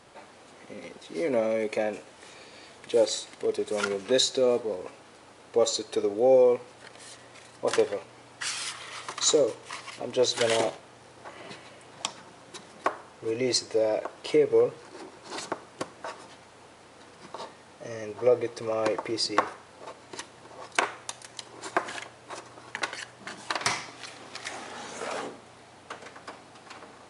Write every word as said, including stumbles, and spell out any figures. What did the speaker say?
You know, you can just put it on your desktop or post it to the wall, whatever. So I'm just gonna release the cable and plug it to my P C.